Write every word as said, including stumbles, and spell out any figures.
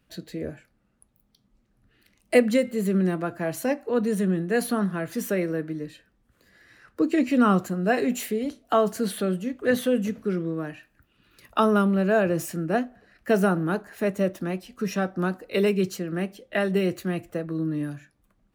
tutuyor. Ebced dizimine bakarsak o dizimin de son harfi sayılabilir. Bu kökün altında üç fiil, altı sözcük ve sözcük grubu var. Anlamları arasında kazanmak, fethetmek, kuşatmak, ele geçirmek, elde etmek de bulunuyor.